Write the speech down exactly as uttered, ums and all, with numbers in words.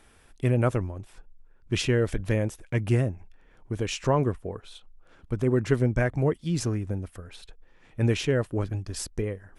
In another month, the sheriff advanced again with a stronger force, but they were driven back more easily than the first, and the sheriff was in despair.